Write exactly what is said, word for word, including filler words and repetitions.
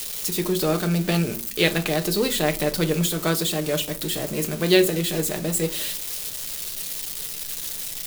specifikus dolog, amiben érdekelt az újság, tehát hogy most a gazdasági aspektusát néznek, vagy ezzel és ezzel beszél.